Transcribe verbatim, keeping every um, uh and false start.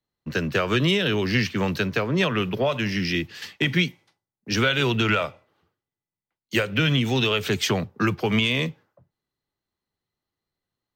intervenir et aux juges qui vont intervenir le droit de juger. Et puis, je vais aller au-delà. Il y a deux niveaux de réflexion. Le premier,